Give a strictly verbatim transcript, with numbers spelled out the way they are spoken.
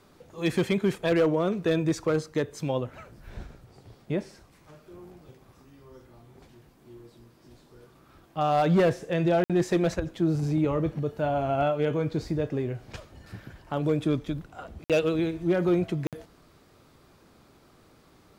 if you think with area one, then the squares get smaller. Yes? Aren't there only like three origami's with A azimuth squared? Uh, yes, and they are in the same S L two Z orbit, but uh, we are going to see that later. I'm going to, to uh, yeah, we are going to get